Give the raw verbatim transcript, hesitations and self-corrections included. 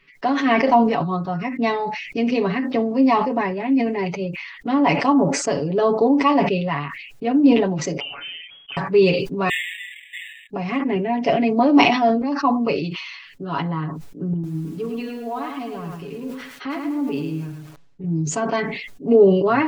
có hai cái tông giọng hoàn toàn khác nhau, nhưng khi mà hát chung với nhau cái bài Giá Như này thì nó lại có một sự lôi cuốn khá là kỳ lạ, giống như là một sự đặc biệt. Và bài hát này nó trở nên mới mẻ hơn, nó không bị gọi là um, du dương quá, hay là kiểu hát nó bị um, sao ta, buồn quá.